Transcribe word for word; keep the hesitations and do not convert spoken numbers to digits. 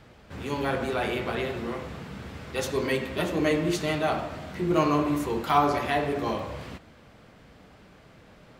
You don't gotta be like everybody else, bro. That's what make that's what make me stand out. People don't know me for causing havoc or